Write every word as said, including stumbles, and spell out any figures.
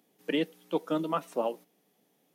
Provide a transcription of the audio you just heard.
preto tocando uma flauta.